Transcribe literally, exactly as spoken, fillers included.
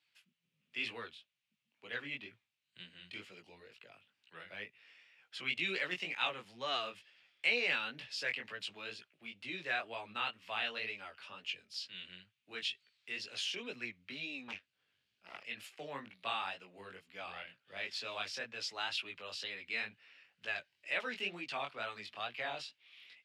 these words, whatever you do, mm-hmm. do it for the glory of God. Right. Right. So we do everything out of love. And second principle is we do that while not violating our conscience, mm-hmm. which is assumedly being uh, informed by the Word of God. Right. Right. So I said this last week, but I'll say it again, that everything we talk about on these podcasts